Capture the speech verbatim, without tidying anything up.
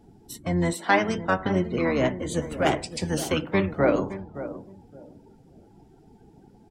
in this highly populated area is a threat to the sacred grove.